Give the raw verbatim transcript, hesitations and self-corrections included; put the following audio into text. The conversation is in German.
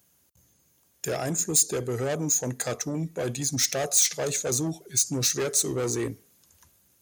Der Einfluss der Behörden von Khartum bei diesem Staatsstreichversuch ist nur schwer zu übersehen.